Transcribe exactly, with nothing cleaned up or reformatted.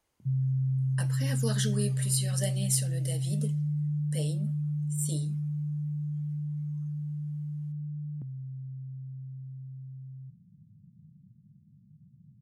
Après avoir joué plusieurs années sur le David, Payne, C.